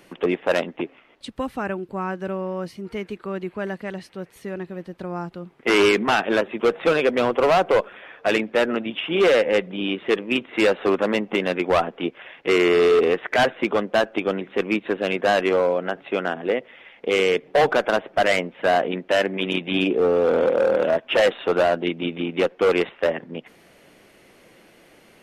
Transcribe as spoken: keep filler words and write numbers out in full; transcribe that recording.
molto differenti. Ci può fare un quadro sintetico di quella che è la situazione che avete trovato? Eh, ma la situazione che abbiamo trovato all'interno di C I E è di servizi assolutamente inadeguati, eh, scarsi contatti con il Servizio Sanitario Nazionale, eh, poca trasparenza in termini di eh, accesso da, di, di, di attori esterni.